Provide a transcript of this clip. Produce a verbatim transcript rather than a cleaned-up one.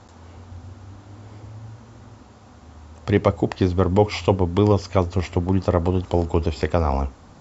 при покупке sberbox чтобы было сказано что будет работать полгода все каналы